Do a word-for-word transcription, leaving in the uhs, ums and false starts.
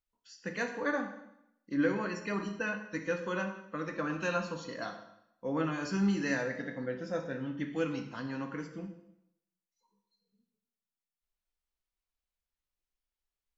pues te quedas fuera. Y luego es que ahorita te quedas fuera prácticamente de la sociedad. O bueno, esa es mi idea, de que te conviertes hasta en un tipo de ermitaño, ¿no crees tú?